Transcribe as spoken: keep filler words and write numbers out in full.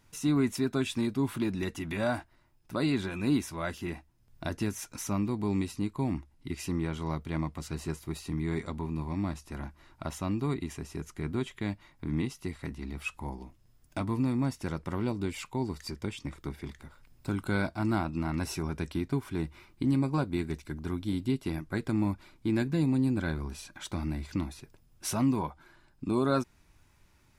Красивые цветочные туфли для тебя, твоей жены и свахи». Отец Сандо был мясником, их семья жила прямо по соседству с семьей обувного мастера, а Сандо и соседская дочка вместе ходили в школу. Обувной мастер отправлял дочь в школу в цветочных туфельках. Только она одна носила такие туфли и не могла бегать, как другие дети, поэтому иногда ему не нравилось, что она их носит. «Сандо, ну раз